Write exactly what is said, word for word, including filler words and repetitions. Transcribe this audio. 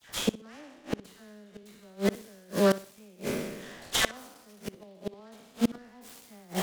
He might be turned into a lizard or a pig. Also, the old Lord Hammer had said,